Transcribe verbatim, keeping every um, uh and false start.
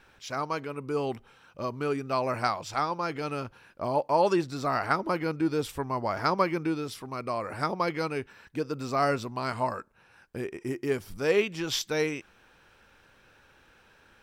How am I going to build a million dollar house? How am I going to, all, all these desires, how am I going to do this for my wife? How am I going to do this for my daughter? How am I going to get the desires of my heart? If they just stay